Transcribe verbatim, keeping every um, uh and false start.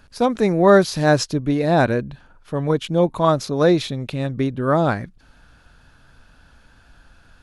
Something worse has to be added, from which no consolation can be derived.